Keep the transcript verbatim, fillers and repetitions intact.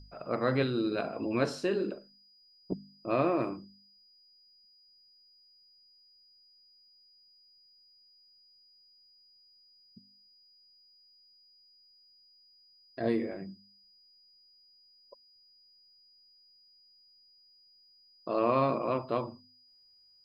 الراجل ممثل. اه. ايوه ايوه. اه اه طبعا.